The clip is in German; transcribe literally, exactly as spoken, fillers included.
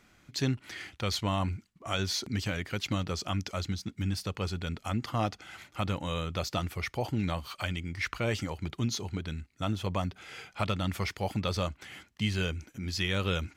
Das war, als Michael Kretschmer das Amt als Ministerpräsident antrat, hat er das dann versprochen, nach einigen Gesprächen, auch mit uns, auch mit dem Landesverband, hat er dann versprochen, dass er diese Misere